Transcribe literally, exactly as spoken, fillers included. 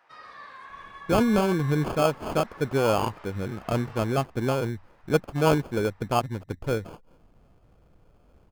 The unknown himself shut the door after him, and when left alone, looked mournfully at the bottom of the purse.